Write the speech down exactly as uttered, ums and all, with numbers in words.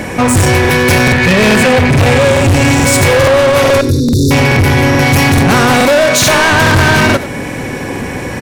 There's a place for I'm a child.